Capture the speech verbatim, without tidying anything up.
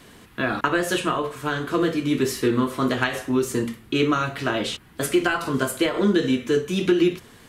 Ja. Aber ist euch mal aufgefallen, Comedy-Liebesfilme von der Highschool sind immer gleich. Es geht darum, dass der Unbeliebte die beliebt.